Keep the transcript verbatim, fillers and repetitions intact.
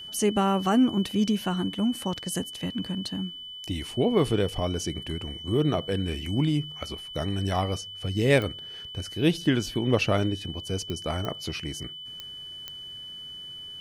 absehbar, wann und wie die Verhandlung fortgesetzt werden könnte. Die Vorwürfe der fahrlässigen Tötung würden ab Ende Juli, also vergangenen Jahres, verjähren. Das Gericht hielt es für unwahrscheinlich, den Prozess bis dahin abzuschließen.